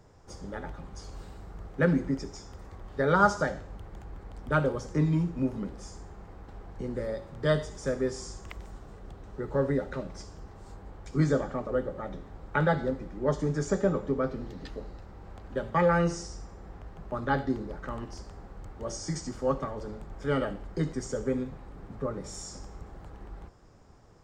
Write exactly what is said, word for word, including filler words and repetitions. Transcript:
in that account. Let me repeat it. The last time that there was any movement in the debt service recovery account, reserve account, I beg your pardon, under the M P P was twenty-second October twenty twenty-four. The balance on that day in the account was sixty-four thousand three hundred eighty-seven dollars.